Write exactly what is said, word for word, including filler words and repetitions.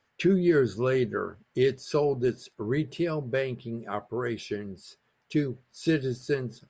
Two years later, it sold its retail banking operations to Citizens